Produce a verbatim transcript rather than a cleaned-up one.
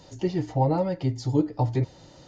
Der christliche Vorname geht zurück auf den